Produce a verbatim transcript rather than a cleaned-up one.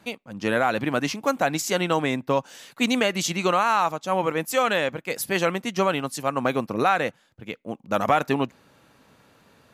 ma in generale prima dei cinquanta anni, siano in aumento. Quindi i medici dicono: ah, facciamo prevenzione, perché specialmente i giovani non si fanno mai controllare, perché un, da una parte uno